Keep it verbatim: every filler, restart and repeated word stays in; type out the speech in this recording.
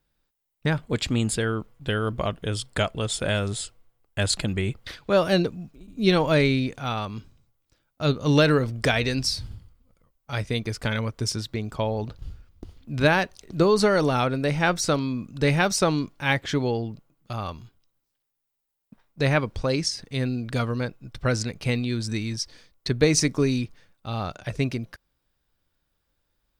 Yeah, which means they're they're about as gutless as as can be. Well, and you know, a um, a, a letter of guidance, I think, is kind of what this is being called. That those are allowed, and they have some they have some actual um, they have a place in government. The president can use these to basically, uh, I think, in